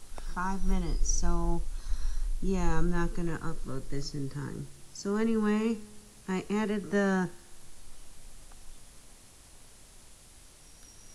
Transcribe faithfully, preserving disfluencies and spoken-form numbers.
five minutes, so yeah, I'm not gonna upload this in time. So anyway, I added the